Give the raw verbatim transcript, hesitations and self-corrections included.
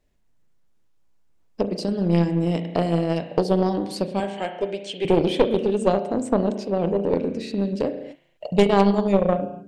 Tabii canım, yani, eee, o zaman bu sefer farklı bir kibir oluşabilir zaten sanatçılarda da öyle düşününce. Beni anlamıyorlar